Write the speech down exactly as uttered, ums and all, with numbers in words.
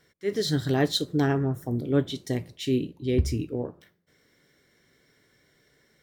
Dit is een geluidsopname van de Logitech G Yeti Orb.